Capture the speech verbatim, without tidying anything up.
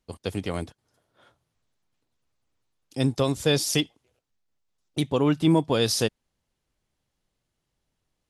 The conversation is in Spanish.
definitivamente. Entonces, sí. Y por último, pues